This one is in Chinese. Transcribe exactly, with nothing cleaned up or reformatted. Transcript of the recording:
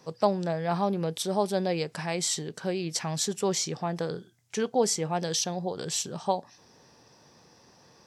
动能，然后你们之后真的也开始可以尝试做喜欢的，就是过喜欢的生活的时候，